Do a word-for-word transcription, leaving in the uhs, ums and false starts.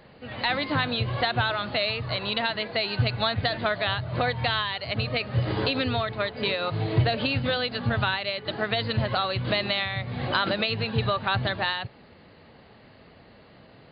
Every time you step out on faith, and you know how they say you take one step toward God, towards God, and He takes even more towards you. So He's really just provided. The provision has always been there. Um, amazing people across our path.